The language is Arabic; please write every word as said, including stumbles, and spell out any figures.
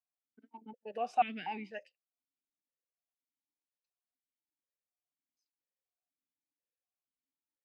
الموضوع صعب أوي شكله.